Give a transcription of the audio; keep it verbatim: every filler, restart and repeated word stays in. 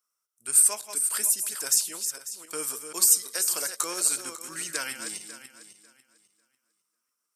De fortes précipitations peuvent aussi être la cause de pluies d'araignées.